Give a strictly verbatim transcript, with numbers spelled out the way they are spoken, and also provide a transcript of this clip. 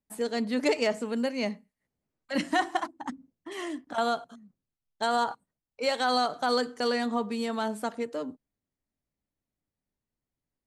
Hasilkan juga ya sebenarnya. Kalau kalau iya kalau kalau kalau yang hobinya masak itu